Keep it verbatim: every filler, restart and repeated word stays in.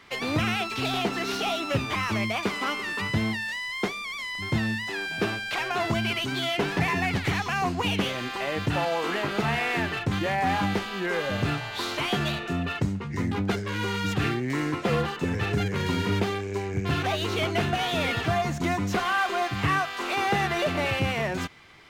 Nine cans of shaving powder, that's funky. Come on with it again, fellas, come on with it. In a foreign land, yeah, yeah. Sing it. Bass in the band. Plays guitar without any hands.